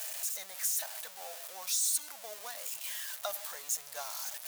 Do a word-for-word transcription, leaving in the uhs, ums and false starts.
an acceptable or suitable way of praising God.